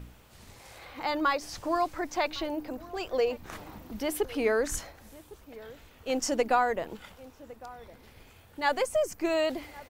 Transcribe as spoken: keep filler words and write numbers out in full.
and my squirrel protection completely disappears into the garden. Now this is good